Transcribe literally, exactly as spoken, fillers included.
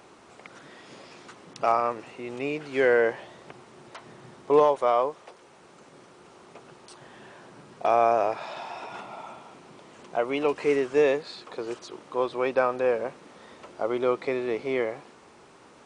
Um, you need your blow valve. Uh, I relocated this because it goes way down there. I relocated it here.